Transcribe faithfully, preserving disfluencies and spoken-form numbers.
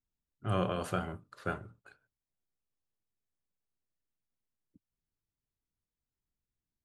اه اه، فاهمك فاهمك.